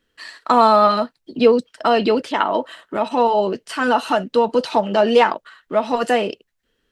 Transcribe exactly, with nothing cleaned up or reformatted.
呃，油呃，油条，然后掺了很多不同的料，然后再